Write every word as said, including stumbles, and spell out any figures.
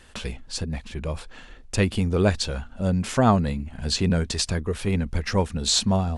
said Nekhludoff, taking the letter and frowning as he noticed Agrafena Petrovna's smile.